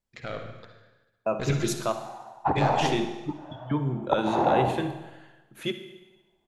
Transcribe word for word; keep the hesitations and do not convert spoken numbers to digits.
haben. Ja, weiß nicht, ob Pink ist das. krass. Ja, Pink steht jung. Also ich finde, viel.